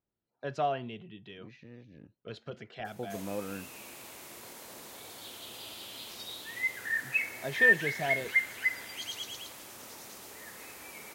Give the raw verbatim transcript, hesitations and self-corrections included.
That's all I needed to do. Was put the cab Pull back. the motor in. I should have just had it